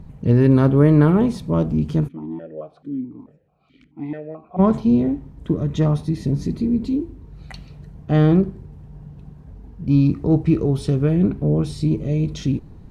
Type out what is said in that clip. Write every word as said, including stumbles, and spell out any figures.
It is not very nice, but you can find out what's going on. I have one part here to adjust the sensitivity, and the O P zero seven or C A three